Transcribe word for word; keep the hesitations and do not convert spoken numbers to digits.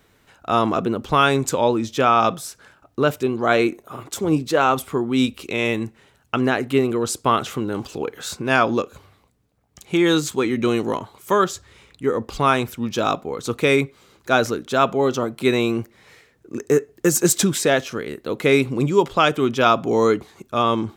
Um, I've been applying to all these jobs left and right, uh, twenty jobs per week, and I'm not getting a response from the employers. Now, look, here's what you're doing wrong. First, you're applying through job boards, okay? Guys, look, job boards are getting, it, it's, it's too saturated, okay? When you apply through a job board, um,